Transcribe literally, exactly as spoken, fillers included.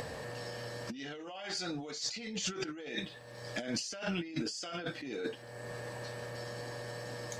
The horizon was tinged with red, and suddenly the sun appeared.